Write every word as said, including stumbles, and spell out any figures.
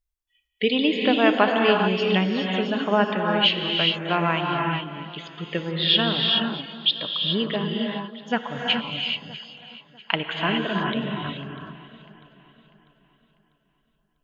Перелистывая последнюю страницу захватывающего повествования, испытываешь жалость, что книга закончилась. Александра Марина.